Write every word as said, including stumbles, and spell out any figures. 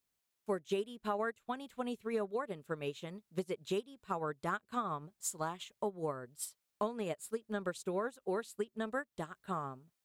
For J D Power twenty twenty-three award information, visit j d power dot com slash awards. Only at Sleep Number stores or sleep number dot com.